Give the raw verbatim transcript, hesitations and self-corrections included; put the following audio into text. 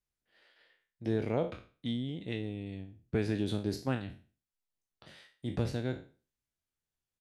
de rap y eh, pues ellos son de España. Y pasa que